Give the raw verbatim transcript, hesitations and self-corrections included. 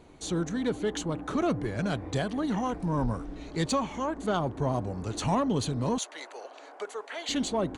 Surgery to fix what could have been a deadly heart murmur. It's a heart valve problem that's harmless in most people, but for patients like